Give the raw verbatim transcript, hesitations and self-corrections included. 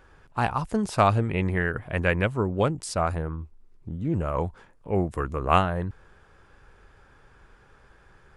I often saw him in here, and I never once saw him, you know, over the line.